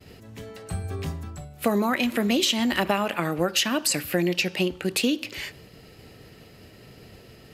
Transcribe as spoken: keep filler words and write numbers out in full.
For more information about our workshops or Furniture Paint Boutique,